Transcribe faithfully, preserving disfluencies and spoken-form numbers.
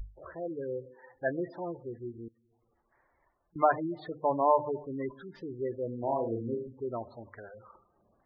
après le, la naissance de Jésus. Marie, cependant, retenait tous ces événements et les méditait dans son cœur.